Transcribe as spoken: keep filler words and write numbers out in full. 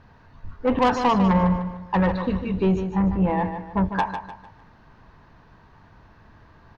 et doit son nom à la tribu des Indiens Ponca.